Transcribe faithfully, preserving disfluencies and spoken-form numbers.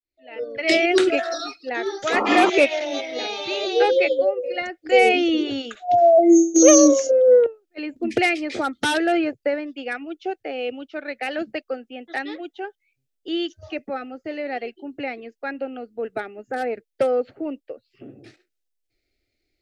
La tres, que cumpla cuatro, que cumpla cinco, que cumpla seis. Feliz cumpleaños, Juan Pablo, Dios te bendiga mucho, te dé muchos regalos, te consientan mucho y que podamos celebrar el cumpleaños cuando nos volvamos a ver todos juntos.